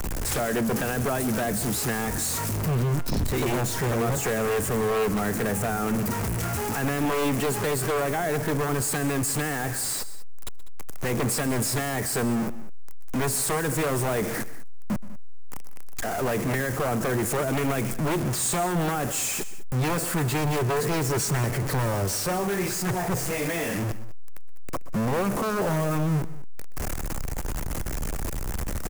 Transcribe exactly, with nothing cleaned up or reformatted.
started, but then I brought you back some snacks mm-hmm. to eat Australia. from Australia from a world market I found. And then we just basically were like, all right, if people want to send in snacks, they can send in snacks. And this sort of feels like uh, like Miracle on thirty-fourth. I mean, like, with so much... West Virginia, there is a snack clause. So many snacks came in. Miracle on